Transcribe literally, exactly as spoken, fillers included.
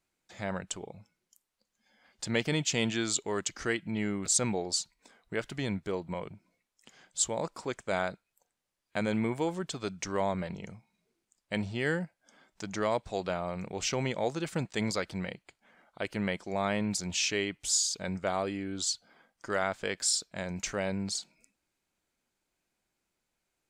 Hammer tool. To make any changes or to create new symbols, we have to be in build mode. So I'll click that and then move over to the draw menu. And here, the draw pull down will show me all the different things I can make. I can make lines and shapes and values, graphics and trends.